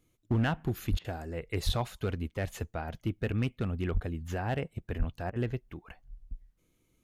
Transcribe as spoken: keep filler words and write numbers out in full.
Un'app ufficiale e software di terze parti permettono di localizzare e prenotare le vetture.